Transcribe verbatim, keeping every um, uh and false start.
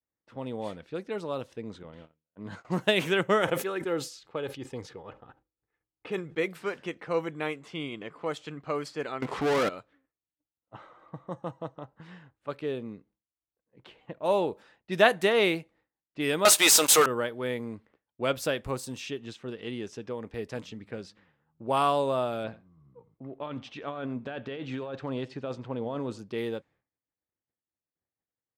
twenty-one. I feel like there's a lot of things going on. like there were, I feel like there's quite a few things going on. Can Bigfoot get COVID nineteen? A question posted on Quora. Fucking. Oh, dude, that day, dude, there must be some sort of right wing website posting shit just for the idiots that don't want to pay attention. Because while uh, on on that day, July twenty-eighth, twenty twenty-one, was the day that